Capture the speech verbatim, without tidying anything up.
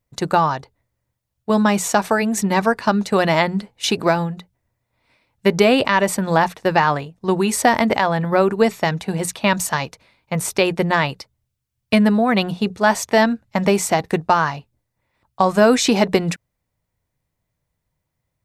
to God. "Will my sufferings never come to an end?" she groaned. The day Addison left the valley, Louisa and Ellen rode with them to his campsite and stayed the night. In the morning he blessed them, and they said goodbye. Although she had been